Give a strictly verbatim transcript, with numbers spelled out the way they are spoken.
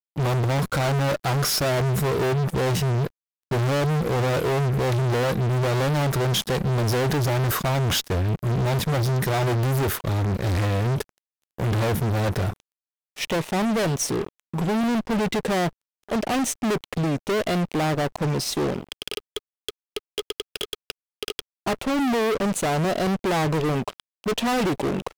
man braucht keine Angst haben vor irgendwelchen Behörden oder irgendwelchen Leuten, die da länger drin stecken. Man sollte seine Fragen stellen. Und manchmal sind gerade diese Fragen erhellend und helfen weiter. Stefan Wenzel, Grünen-Politiker und einst Mitglied der Endlagerkommission. Atommüll und seine Endlagerung. Beteiligung.